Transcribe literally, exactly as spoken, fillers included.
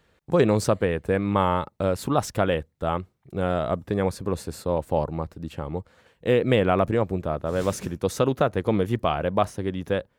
Voi non sapete, ma uh, sulla scaletta uh, otteniamo sempre lo stesso format, diciamo. E Mela, la prima puntata, aveva scritto salutate come vi pare, basta che dite